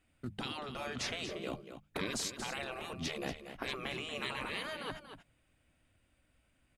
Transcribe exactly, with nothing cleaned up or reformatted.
Tolgo il ciglio, castorelluggine e melina la rana.